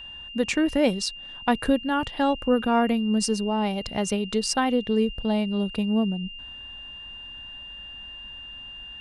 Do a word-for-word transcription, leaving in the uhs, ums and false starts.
The truth is, I could not help regarding Missus Wyatt as a decidedly plain-looking woman.